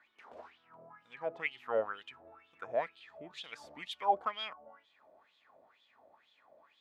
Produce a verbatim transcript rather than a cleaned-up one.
And they're gonna take you forever. What the heck? Who just had a speech bubble come out?